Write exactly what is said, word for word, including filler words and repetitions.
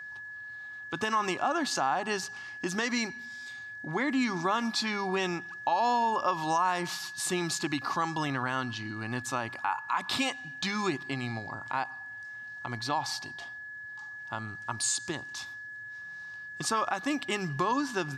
But then on the other side is, is maybe, where do you run to when all of life seems to be crumbling around you and it's like, I, I can't do it anymore. I, I'm exhausted. I'm, I'm spent. And so I think in both of